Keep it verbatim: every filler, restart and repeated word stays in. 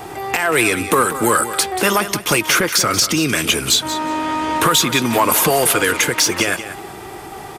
Ari and Bert worked. They liked to play tricks on steam engines. Percy didn't want to fall for their tricks again.